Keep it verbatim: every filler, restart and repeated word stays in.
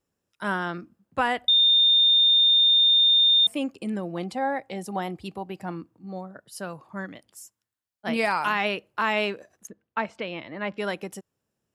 Um, but I think in the winter is when people become more so hermits. Like yeah. I I I stay in, and I feel like it's